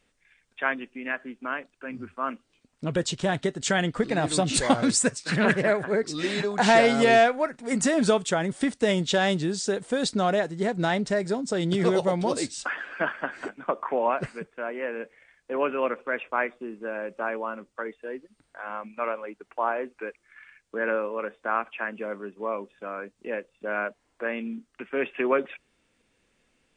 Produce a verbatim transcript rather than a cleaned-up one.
change a few nappies, mate. It's been good fun. I bet you can't get the training quick Little enough sometimes. That's generally how it works. Little hey, uh, what in terms of training, fifteen changes. Uh, first night out, did you have name tags on so you knew who oh, everyone was? Not quite, but uh, yeah, the, there was a lot of fresh faces uh, day one of pre-season. Um, not only the players, but we had a lot of staff changeover as well. So, yeah, it's uh, been the first two weeks